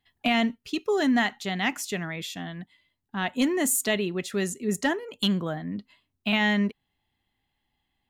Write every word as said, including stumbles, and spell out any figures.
And people in that Gen X generation, uh, in this study, which was, it was done in England, and